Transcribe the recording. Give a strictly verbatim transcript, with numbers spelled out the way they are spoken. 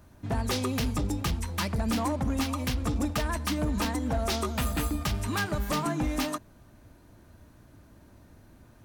Darling, I cannot breathe without you, my love. My love for you.